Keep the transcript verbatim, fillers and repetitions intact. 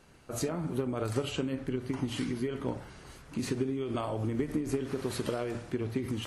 oziroma razvrščanje pirotehničnih izdelkov, ki se delijo na ognjemetne izdelke, to se pravi pirotehnične